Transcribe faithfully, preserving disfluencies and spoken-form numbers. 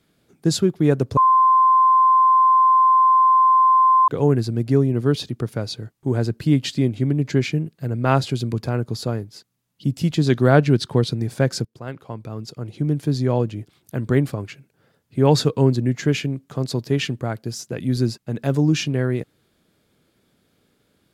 This week we had the pleasure. Owen is a McGill University professor who has a P H D in human nutrition and a master's in botanical science. He teaches a graduate's course on the effects of plant compounds on human physiology and brain function. He also owns a nutrition consultation practice that uses an evolutionary